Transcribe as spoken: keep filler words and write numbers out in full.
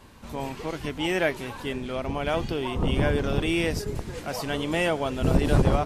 Con Jorge Piedra, que es quien lo armó el auto, y, y Gaby Rodríguez, hace un año y medio cuando nos dieron de baja